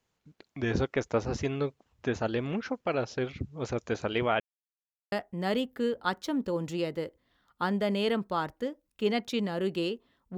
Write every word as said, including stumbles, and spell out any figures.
De eso que estás haciendo, ¿te sale mucho para hacer? O sea, ¿te sale varios? நரிக்கு அச்சம் தோன்றியது. அந்த நேரம் பார்த்து கிணற்றின் அருகே